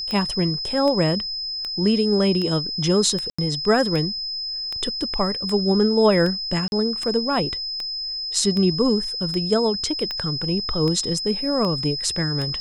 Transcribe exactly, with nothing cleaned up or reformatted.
Catherine Kelred, leading lady of Joseph and His Brethren, took the part of a woman lawyer battling for the right. Sidney Booth of the Yellow Ticket Company posed as the hero of the experiment.